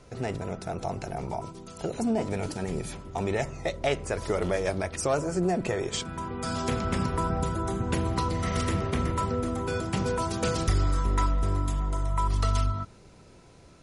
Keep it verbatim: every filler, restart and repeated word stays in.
negyven-ötven tanterem van. Tehát az negyven-ötven év, amire egyszer körbeérnek. Szóval ez, ez nem kevés.